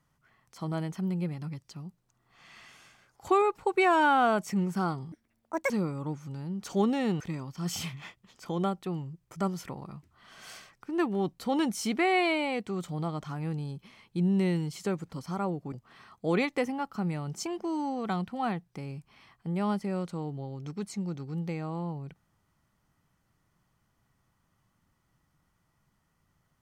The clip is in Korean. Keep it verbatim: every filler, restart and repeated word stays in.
전화는 참는 게 매너겠죠. 콜포비아 증상 어떠세요, 여러분은? 저는 그래요, 사실. 전화 좀 부담스러워요. 근데 뭐 저는 집에도 전화가 당연히 있는 시절부터 살아오고, 어릴 때 생각하면 친구랑 통화할 때 안녕하세요, 저 뭐 누구 친구 누군데요.